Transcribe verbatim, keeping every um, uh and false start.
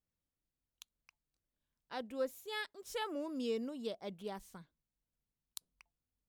Aduosia nkyɛmu mmienu yɛ aduasa.